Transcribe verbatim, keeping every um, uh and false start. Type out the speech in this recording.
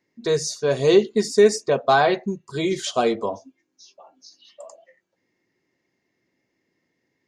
des Verhältnisses der beiden Briefschreiber.